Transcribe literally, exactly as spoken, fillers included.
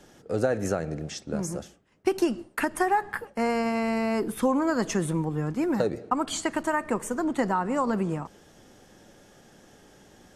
Özel dizayn edilmişti lensler. Hı hı. Peki katarak e, sorununa da çözüm buluyor değil mi? Tabii. Ama kişide katarak yoksa da bu tedavi olabiliyor.